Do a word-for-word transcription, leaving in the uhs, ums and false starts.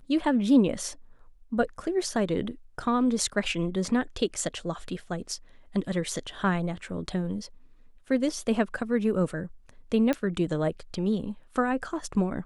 You have genius, but clear-sighted, calm discretion does not take such lofty flights and utter such high natural tones. For this they have covered you over. They never do the like to me, for I cost more.